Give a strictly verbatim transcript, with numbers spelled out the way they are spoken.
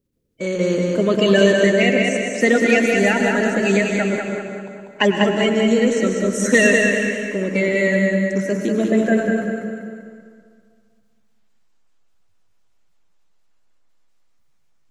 Eh, como que lo de tener cero privacidad me parece que ya estamos al borde de vivir eso, entonces como que no sé si me afecta tanto.